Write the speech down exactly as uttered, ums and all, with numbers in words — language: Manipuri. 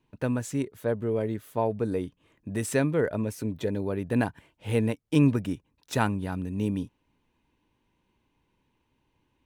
ꯃꯇꯝ ꯑꯁꯤ ꯐꯦꯕ꯭ꯔꯨꯋꯥꯔꯤ ꯐꯥꯎꯕ ꯂꯩ, ꯗꯤꯁꯦꯝꯕꯔ ꯑꯃꯁꯨꯡ ꯖꯅꯨꯋꯥꯔꯤꯗꯅ ꯍꯦꯟꯅ ꯏꯪꯕꯒꯤ ꯆꯥꯡ ꯌꯥꯝꯅ ꯅꯦꯝꯃꯤ꯫